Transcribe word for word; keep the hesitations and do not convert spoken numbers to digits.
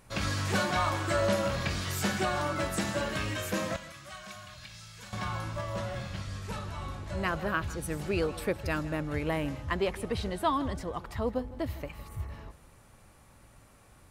Now that is a real trip down memory lane, and the exhibition is on until October the fifth.